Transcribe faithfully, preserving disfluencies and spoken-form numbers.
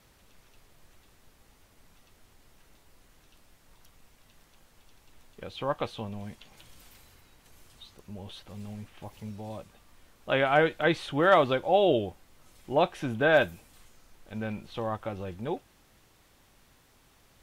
Yeah, Soraka's so annoying. It's the most annoying fucking bot. Like, I, I swear I was like, oh, Lux is dead. And then Soraka's like, nope.